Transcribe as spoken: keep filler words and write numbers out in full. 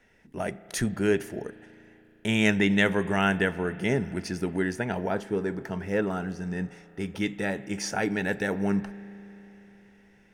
like too good for it. And they never grind ever again, which is the weirdest thing. I watch people, they become headliners and then they get that excitement at that one point.